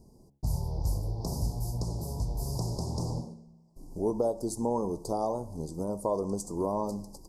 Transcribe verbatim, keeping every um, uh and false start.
We're back this morning with Tyler and his grandfather, Mister Ron.